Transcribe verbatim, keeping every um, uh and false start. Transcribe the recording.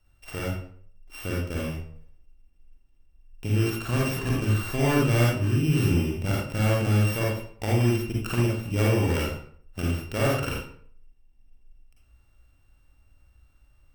said they. It is consequently for that reason that thou thyself always becometh yellower and darker.